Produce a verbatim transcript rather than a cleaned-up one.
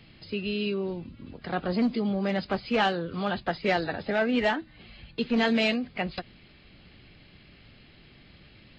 sigui, que representi un moment especial, molt especial de la seva vida, i finalment que ens